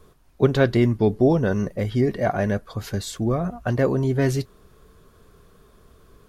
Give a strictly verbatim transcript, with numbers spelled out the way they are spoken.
Unter den Bourbonen erhielt er eine Professur an der Universität.